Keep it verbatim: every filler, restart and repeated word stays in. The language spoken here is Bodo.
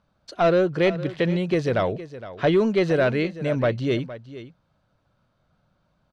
आरो ग्रेट ब्रिटेननि गेजेराव हायुं गेजेरारि नेमबादियै